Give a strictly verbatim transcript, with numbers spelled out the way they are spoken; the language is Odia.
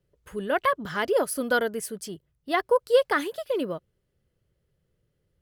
ଫୁଲଟା ଭାରି ଅସୁନ୍ଦର ଦିଶୁଚି । ୟାକୁ କିଏ କାହିଁକି କିଣିବ?